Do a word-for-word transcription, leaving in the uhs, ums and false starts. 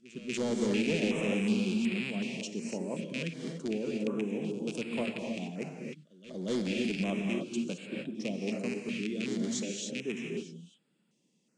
It was all very well for an Englishman like Mister Fogg to make the tour of the world with a carpet bag. A lady would not be expected to travel comfortably under such conditions.